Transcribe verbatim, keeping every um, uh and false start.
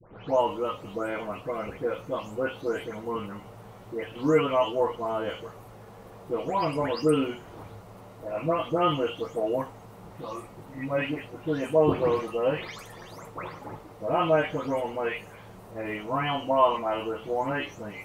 clogs up so bad when I'm trying to cut something this thick in aluminum. It's really not worth my effort. So what I'm going to do, and I've not done this before, so you may get to see a bozo today, but I'm actually going to make a round bottom out of this one eighth inch.